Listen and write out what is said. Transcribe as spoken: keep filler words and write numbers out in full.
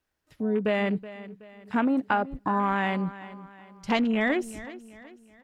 through been coming up on ten years.